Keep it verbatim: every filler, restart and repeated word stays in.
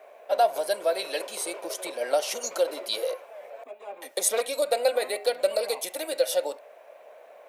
ज्यादा वजन वाली लड़की से कुश्ती लड़ना शुरू कर देती है। इस लड़की को दंगल में देखकर दंगल के जितने भी दर्शक होते